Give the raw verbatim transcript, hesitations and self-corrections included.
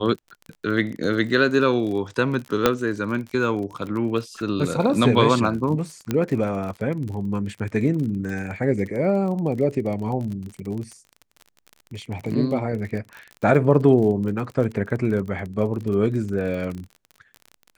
هو الرج- الرجالة دي لو اهتمت بالراب زي زمان كده وخلوه بس بس خلاص يا النمبر وان باشا، عندهم. بص دلوقتي بقى فاهم، هم مش محتاجين آه، حاجه زي كده. آه، هم دلوقتي بقى معاهم فلوس، مش محتاجين بقى مم. حاجه زي كده. انت عارف برضو من اكتر التراكات اللي بحبها برضو الويجز،